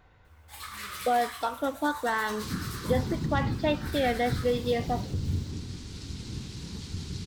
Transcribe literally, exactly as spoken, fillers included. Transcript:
But doctoral programs just require to take two additional years of